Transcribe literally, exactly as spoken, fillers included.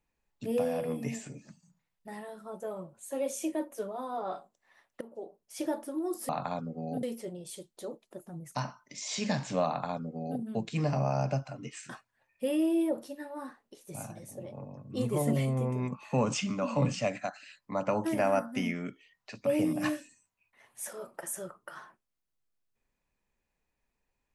いっぱいあるんでええ、す。なるほど。それしがつは、どこ？ し 月もスあ、あの、イスに出張だったんですか？あ、しがつは、あの、うんうん。沖縄だったんです。あ、へえ、沖縄。いいですあね、それ。の、日いいですね、って言って本法人のうんうん。本社が、またはいは沖縄っていはい。いう、ちょっと変な。ええ、そうか、そうか。